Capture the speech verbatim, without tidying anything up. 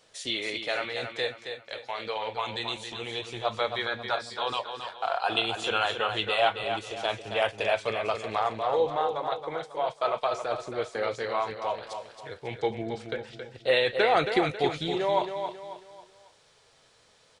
Sì, e chiaramente eh, quando, quando inizi l'università vai a vivere da solo, eh, all'inizio non hai proprio idea, quindi sei sempre lì al telefono alla tua mamma, oh mamma, ma come fa a fare la pasta al sugo, queste cose qua un po', un po' buffe. Eh, però anche un pochino